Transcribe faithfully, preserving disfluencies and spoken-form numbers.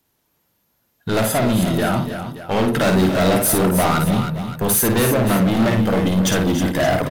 La famiglia, oltre a dei palazzi urbani, possedeva una villa in provincia di Viterbo.